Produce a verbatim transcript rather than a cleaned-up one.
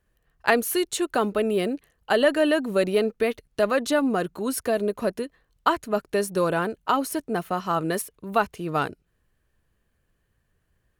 امہِ سۭتۍ چھُ کمپنین الگ الگ ؤرین پیٹھ توجہ مرکوز کرنہٕ کھۄتہٕ اتھ وقتس دوران اوسط نفع ہاونس وتھ یوان۔